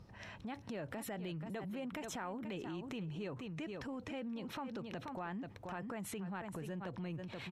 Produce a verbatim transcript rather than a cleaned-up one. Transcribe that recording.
nhắc nhở các gia đình, động viên các cháu để ý tìm hiểu, tiếp thu thêm những phong tục tập quán, thói quen sinh hoạt của dân tộc mình